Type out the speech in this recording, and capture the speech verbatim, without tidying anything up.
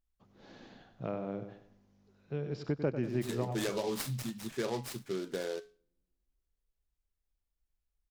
Euh, est-ce que tu as des exemples? Il peut y avoir aussi différents types